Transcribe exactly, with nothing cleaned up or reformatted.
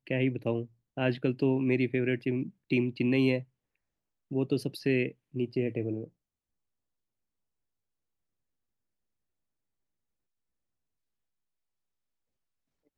क्या ही बताऊं। आजकल तो मेरी फेवरेट टीम टीम चेन्नई है। वो तो सबसे नीचे है टेबल में।